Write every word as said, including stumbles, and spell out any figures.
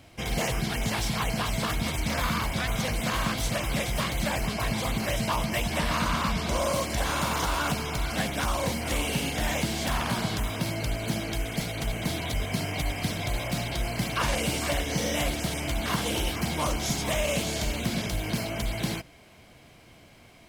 Eigentlich und stich.